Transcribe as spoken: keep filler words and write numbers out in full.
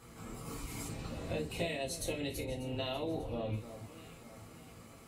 Okay, it's terminating in now. Um,